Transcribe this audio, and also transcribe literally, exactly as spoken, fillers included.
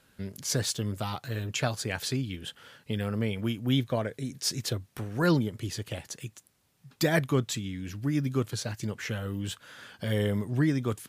system that um, Chelsea F C use. You know what I mean? We we've got it. It's it's a brilliant piece of kit. It's dead good to use. Really good for setting up shows. Um, really good